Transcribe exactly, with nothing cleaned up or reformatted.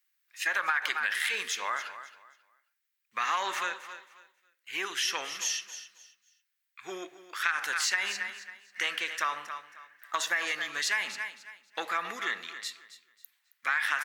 Verder maak ik me geen zorgen. Behalve, heel soms, hoe gaat het zijn, denk ik dan, als wij er niet meer zijn? Ook haar moeder niet. Waar gaat